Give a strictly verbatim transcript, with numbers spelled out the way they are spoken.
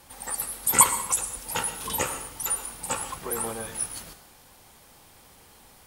Spray money.